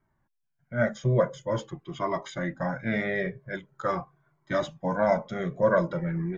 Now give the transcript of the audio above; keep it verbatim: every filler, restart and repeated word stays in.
Üheks uueks vastutusalaks sai ka E E L K diasporaa töö korraldamine.